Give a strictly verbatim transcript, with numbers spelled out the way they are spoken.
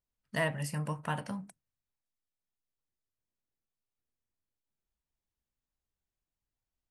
La depresión postparto.